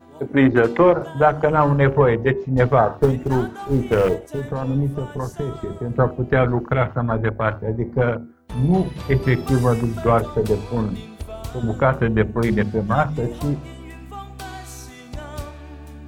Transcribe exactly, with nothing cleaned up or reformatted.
surprinzător dacă n-au nevoie de cineva pentru, uite, pentru o anumită profesie, pentru a putea lucra așa mai departe. Adică nu efectiv mă duc doar să le pun o bucată de pâine pe masă, ci